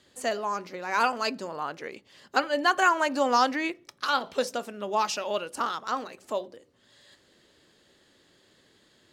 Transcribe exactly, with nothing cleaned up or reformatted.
said laundry. Like, I don't like doing laundry. I don't, not that I don't like doing laundry. I don't put stuff in the washer all the time. I don't like fold it.